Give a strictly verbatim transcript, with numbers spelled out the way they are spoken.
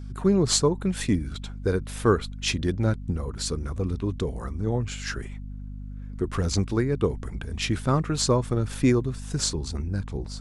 The queen was so confused that at first she did not notice another little door in the orange tree. But presently it opened, and she found herself in a field of thistles and nettles.